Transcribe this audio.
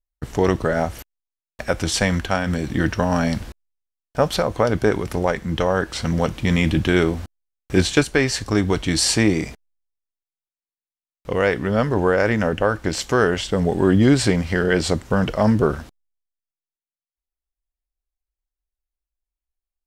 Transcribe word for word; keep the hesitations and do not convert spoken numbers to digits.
photograph at the same time as you're drawing. Helps out quite a bit with the light and darks and what you need to do. It's just basically what you see. Alright, remember we're adding our darkest first, and what we're using here is a burnt umber.